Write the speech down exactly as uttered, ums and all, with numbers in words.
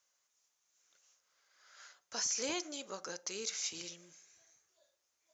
последний богатырь фильм